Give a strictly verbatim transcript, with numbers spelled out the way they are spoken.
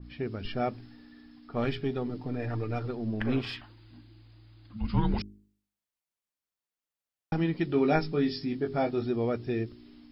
شب شب کاهش پیدا میکنه، حمل و نقل عمومیش همینه که دولت بایستی بپردازه بابت